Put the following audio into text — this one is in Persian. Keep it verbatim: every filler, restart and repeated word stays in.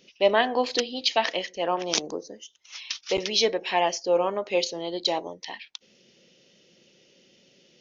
به من گفت و هیچ وقت احترام نمیگذاشت، به ویژه به پرستاران و پرسنل جوانتر.